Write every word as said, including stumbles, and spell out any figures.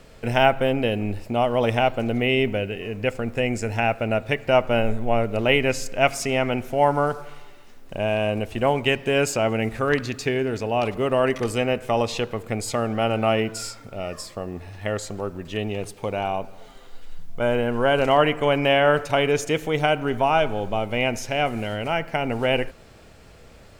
It happened, and not really happened to me, but it, different things that happened. I picked up a, one of the latest F C M Informer, and if you don't get this, I would encourage you to. There's a lot of good articles in it. Fellowship of Concerned Mennonites. Uh, it's from Harrisonburg, Virginia. It's put out. But I read an article in there, Titus, If We Had Revival by Vance Havner, and I kind of read it.